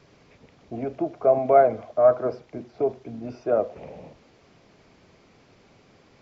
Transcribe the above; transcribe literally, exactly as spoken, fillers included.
ютуб комбайн акрос пятьсот пятьдесят.